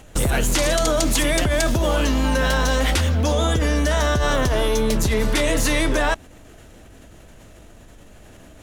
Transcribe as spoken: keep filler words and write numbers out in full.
Хотел тебе больно, больно, теперь тебя